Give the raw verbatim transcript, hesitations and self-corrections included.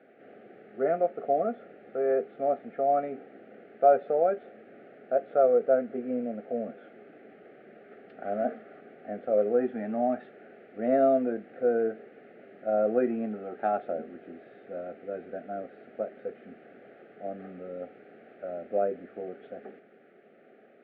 round off the corners, so it's nice and shiny both sides. That's so it don't dig in in the corners. And, that, and so it leaves me a nice rounded curve uh, leading into the ricasso, which is, uh, for those who don't know, it's the flat section on the uh, blade before it's set.